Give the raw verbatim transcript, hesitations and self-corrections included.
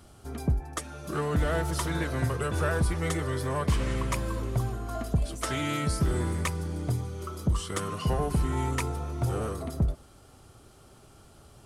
Real life is for living, but the price you've been given is not cheap. So please stay, we'll share the whole field, yeah.